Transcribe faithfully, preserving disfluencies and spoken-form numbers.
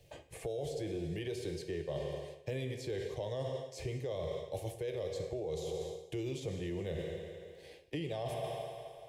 Forestillede middagsselskaber. Han inviterer konger, tænkere og forfattere til bords, døde som levende. En aften